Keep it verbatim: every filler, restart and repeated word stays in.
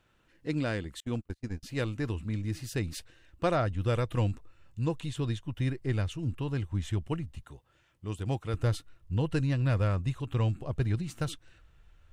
En la elección presidencial de dos mil dieciséis, para ayudar a Trump, no quiso discutir el asunto del juicio político. Los demócratas no tenían nada, dijo Trump a periodistas,